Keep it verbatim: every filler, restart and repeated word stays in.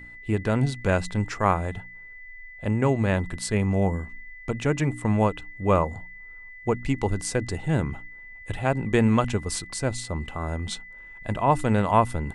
He had done his best and tried, and no man could say more. But judging from what, well, what people had said to him, it hadn't been much of a success sometimes, and often and often